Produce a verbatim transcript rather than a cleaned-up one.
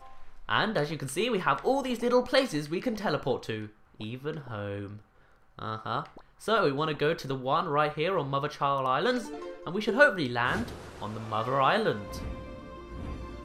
And as you can see, we have all these little places we can teleport to, even home. Uh-huh. So we want to go to the one right here on Mother Child Islands, and we should hopefully land on the Mother Island.